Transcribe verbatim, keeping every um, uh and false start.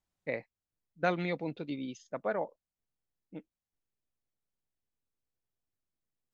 eh, dal mio punto di vista, però mm,